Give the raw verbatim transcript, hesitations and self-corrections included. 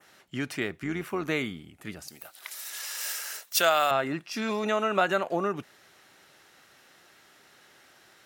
유투의 Beautiful Day 들으셨습니다. 자, 일 주년을 맞이하는 오늘부터